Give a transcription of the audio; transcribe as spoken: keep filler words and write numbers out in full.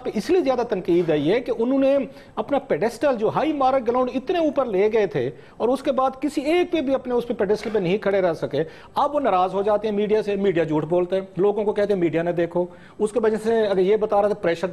इसलिए ज्यादा तनकीद आई है कि उन्होंने अपना पेडेस्टल जो हाई मार्क ग्राउंड इतने ऊपर ले गए थे और उसके बाद किसी एक पे भी अपने उस पे पेडेस्टल पे नहीं खड़े रह सके। अब वो नाराज हो जाते हैं मीडिया से, मीडिया झूठ बोलते हैं, लोगों को कहते हैं मीडिया ने देखो, उसके वजह से अगर ये बता रहा था प्रेशर